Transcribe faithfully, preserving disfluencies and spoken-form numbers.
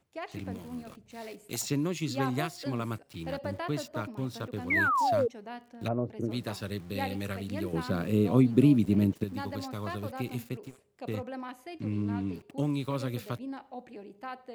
il mondo. E se noi ci svegliassimo la mattina con questa consapevolezza, la nostra vita sarebbe meravigliosa. E ho i brividi mentre dico questa cosa, perché effettivamente mh, ogni cosa che facciamo